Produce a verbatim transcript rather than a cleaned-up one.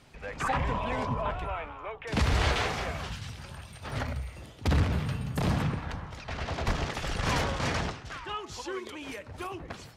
Sector B online. Locate the Don't shoot me, you dope!